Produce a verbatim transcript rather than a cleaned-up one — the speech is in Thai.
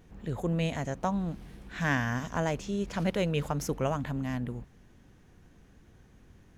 หรือคุณเมย์อาจจะต้องหาอะไรที่ทำให้ตัวเองมีความสุขระหว่างทำงานดู